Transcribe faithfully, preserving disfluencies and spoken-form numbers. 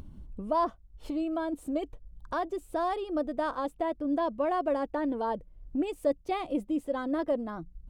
वाह्, श्रीमान स्मिथ, अज्ज सारी मददा आस्तै तुं'दा बड़ा बड़ा धन्नवाद। में सच्चैं इसदी सराह्ना करनां!